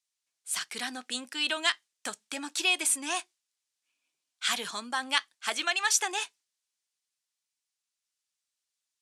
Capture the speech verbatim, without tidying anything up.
桜のピンク色がとっても綺麗ですね。春本番が始まりましたね。